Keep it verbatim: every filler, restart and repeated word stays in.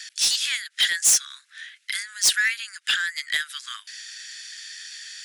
He had a pencil and was writing upon an envelope.